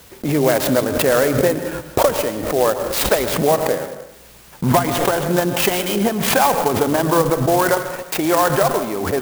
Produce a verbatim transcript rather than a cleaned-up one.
U S military been pushing for space warfare. Vice President Cheney himself was a member of the board of T R W, his